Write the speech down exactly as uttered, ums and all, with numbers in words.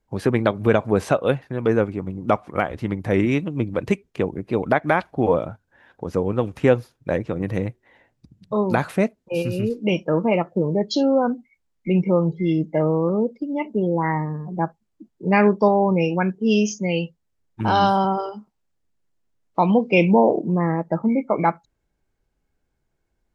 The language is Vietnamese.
Hồi xưa mình đọc vừa đọc vừa sợ ấy, nhưng bây giờ kiểu mình đọc lại thì mình thấy mình vẫn thích kiểu cái kiểu đác đác của của dấu rồng thiêng đấy, kiểu như thế. Ừ, Đác phết. thế để tớ phải đọc thử được chứ. um, Bình thường thì tớ thích nhất là đọc Naruto này, One Piece này. Ờ, Ừ. có một cái bộ mà tớ không biết cậu đọc